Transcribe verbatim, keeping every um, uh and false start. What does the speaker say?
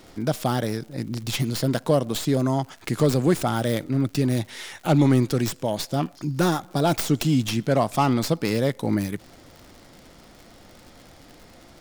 da fare, e dicendo siamo d'accordo sì o no, che cosa vuoi fare, non ottiene al momento risposta. Da Palazzo Chigi però fanno sapere, come